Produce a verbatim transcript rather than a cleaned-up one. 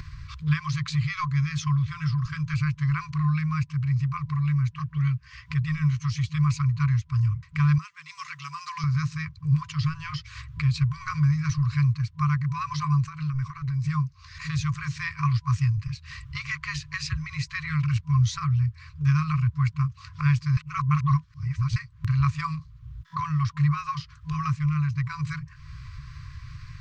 Le hemos exigido que dé soluciones urgentes a este gran problema, este principal problema estructural que tiene nuestro sistema sanitario español. Que además venimos reclamándolo desde hace muchos años, que se pongan medidas urgentes para que podamos avanzar en la mejor atención que se ofrece a los pacientes. Y que, que es, es el Ministerio el responsable de dar la respuesta a este en relación con los cribados poblacionales de cáncer.